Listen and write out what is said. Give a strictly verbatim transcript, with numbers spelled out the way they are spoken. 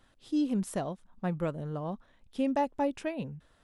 He himself, my brother-in-law, came back by train.